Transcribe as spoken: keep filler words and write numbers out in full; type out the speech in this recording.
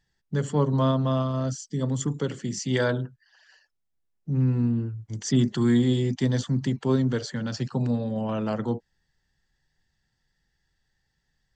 de forma más, digamos, superficial. Mm, si tú y- tienes un tipo de inversión así como a largo